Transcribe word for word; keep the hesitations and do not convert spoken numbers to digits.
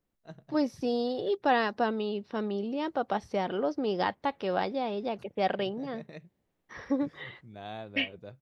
Pues sí, para, para mi familia, para pasearlos, mi gata, que vaya ella, que sea reina. Nada, nada.